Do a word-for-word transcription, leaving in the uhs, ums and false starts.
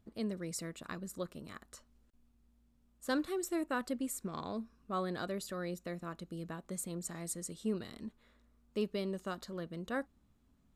in the research I was looking at. Sometimes they're thought to be small, while in other stories they're thought to be about the same size as a human. They've been thought to live in dark